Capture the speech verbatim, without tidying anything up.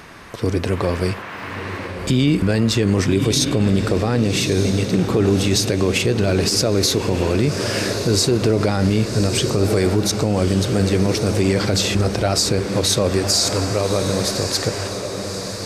drogowej. I będzie możliwość skomunikowania się nie tylko ludzi z tego osiedla, ale z całej Suchowoli z drogami, na przykład wojewódzką, a więc będzie można wyjechać na trasę Osowiec, Dąbrowa, Białostocka.